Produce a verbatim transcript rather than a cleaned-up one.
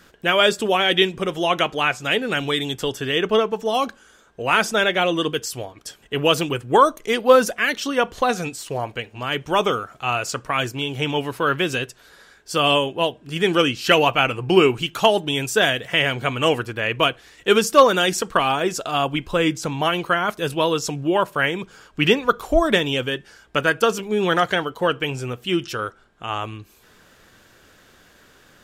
Now, as to why I didn't put a vlog up last night and I'm waiting until today to put up a vlog, last night I got a little bit swamped. It wasn't with work, it was actually a pleasant swamping. My brother uh, surprised me and came over for a visit. So, well, he didn't really show up out of the blue. He called me and said, hey, I'm coming over today. But it was still a nice surprise. Uh, we played some Minecraft as well as some Warframe. We didn't record any of it, but that doesn't mean we're not going to record things in the future. Um...